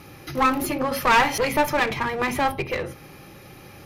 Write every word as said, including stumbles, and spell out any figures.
one single slice. At least that's what I'm telling myself, because